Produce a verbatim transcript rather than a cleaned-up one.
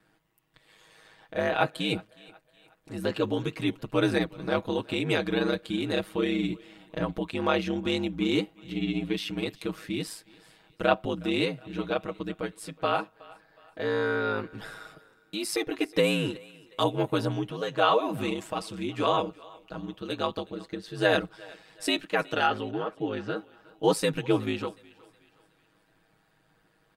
É, aqui, esse daqui é o Bomb Crypto, por exemplo, né? Eu coloquei minha grana aqui, né? Foi é, um pouquinho mais de um B N B de investimento que eu fiz para poder jogar, para poder participar. É, e sempre que tem alguma coisa muito legal, eu venho e faço vídeo, ó, tá muito legal tal coisa que eles fizeram. Sempre que atrasa alguma coisa, ou sempre que eu vejo